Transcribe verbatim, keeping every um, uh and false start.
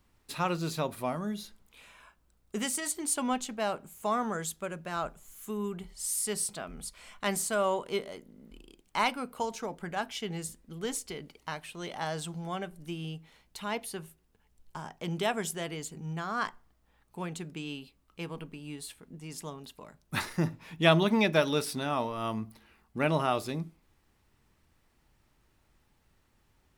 How does this help farmers? This isn't so much about farmers, but about food systems. And so it, agricultural production is listed actually as one of the types of uh, endeavors that is not going to be able to be used for these loans for. Yeah, I'm looking at that list now. Um, rental housing,